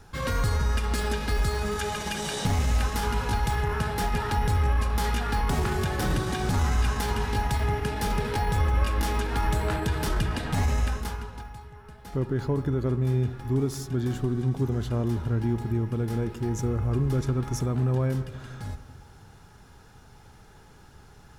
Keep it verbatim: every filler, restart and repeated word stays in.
په پېښور کې د غرمې دولس بجې شوریدونکو د مشال رادیو په دیو بله ګړۍ کې زه هارون باچا درته سلامونه وایم.